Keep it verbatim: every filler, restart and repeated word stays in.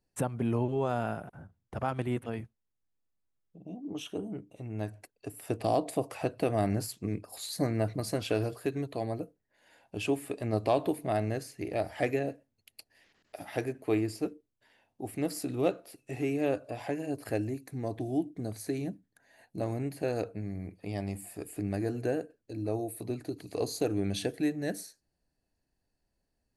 ذنب اللي هو، طب اعمل ايه طيب؟ المشكلة إنك في تعاطفك حتى مع الناس، خصوصا إنك مثلا شغال خدمة عملاء. أشوف إن التعاطف مع الناس هي حاجة حاجة كويسة، وفي نفس الوقت هي حاجة هتخليك مضغوط نفسيا. لو أنت م، يعني في في المجال ده لو فضلت تتأثر بمشاكل الناس،